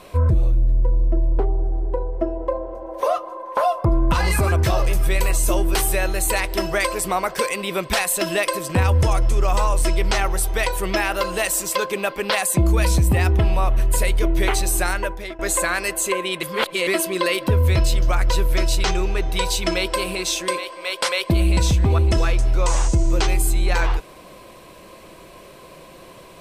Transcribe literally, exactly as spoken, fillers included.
Overzealous, acting reckless. Mama couldn't even pass electives. Now walk through the halls and get mad respect from adolescents, looking up and asking questions. Dap them up, take a picture, sign the paper, sign a titty. It's me, late Da Vinci, rock Da Vinci, new Medici, making history, make, make, making history. White gold, Balenciaga.